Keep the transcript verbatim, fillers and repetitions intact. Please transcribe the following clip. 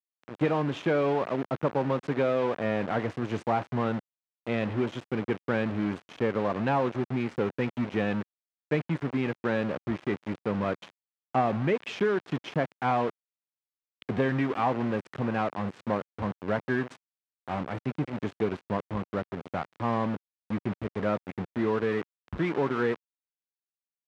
get on the show a, a couple of months ago, and I guess it was just last month, and who has just been a good friend who's shared a lot of knowledge with me. So thank you, Jen. Thank you for being a friend. I appreciate you so much. Uh, make sure to check out their new album that's coming out on Smart Punk Records. Um, I think you can just go to smart punk records dot com. You can pick it up. You can pre-order it. Pre-order it.